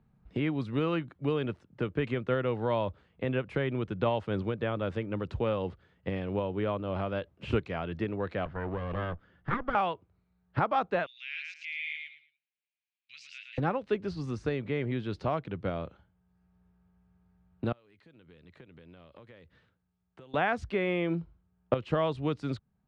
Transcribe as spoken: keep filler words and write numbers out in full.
He was really willing to, to pick him third overall, ended up trading with the Dolphins, went down to, I think, number twelve, and, well, we all know how that shook out. It didn't work out very well at all. How about, how about that last game? And I don't think this was the same game he was just talking about. No, it couldn't have been. It couldn't have been. No. Okay. The last game of Charles Woodson's